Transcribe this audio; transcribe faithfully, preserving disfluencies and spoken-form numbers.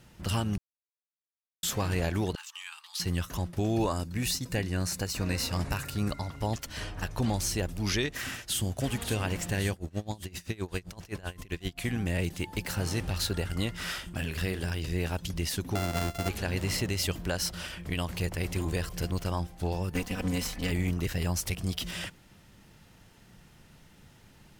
Drame. Soirée à Lourdes, avenue Monseigneur Campo, un bus italien stationné sur un parking en pente a commencé à bouger. Son conducteur à l'extérieur au moment des faits aurait tenté d'arrêter le véhicule mais a été écrasé par ce dernier. Malgré l'arrivée rapide des secours, il a été déclaré décédé sur place. Une enquête a été ouverte notamment pour déterminer s'il y a eu une défaillance technique.